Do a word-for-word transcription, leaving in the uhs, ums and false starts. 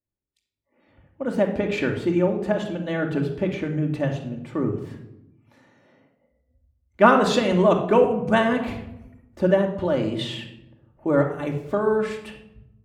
What does that picture? See, the Old Testament narratives picture New Testament truth. God is saying, look, go back to that place where I first